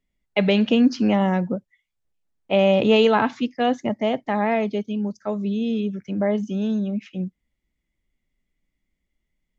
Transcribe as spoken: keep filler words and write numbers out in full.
É bem quentinha a água. É, e aí lá fica assim até tarde, aí tem música ao vivo, tem barzinho, enfim.